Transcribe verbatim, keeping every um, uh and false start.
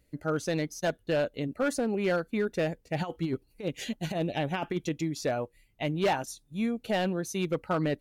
in person, except uh, in person, we are here to, to help you, and I'm happy to do so. And yes, you can receive a permit